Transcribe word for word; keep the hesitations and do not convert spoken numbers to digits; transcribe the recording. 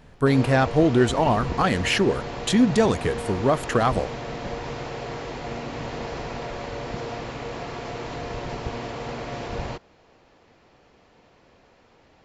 Spring cap holders are, I am sure, too delicate for rough travel.